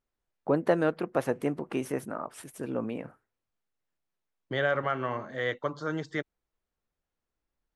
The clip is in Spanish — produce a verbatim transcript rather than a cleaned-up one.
Cuéntame otro pasatiempo que dices, no, pues esto es lo mío. Mira, hermano, eh, ¿cuántos años tienes?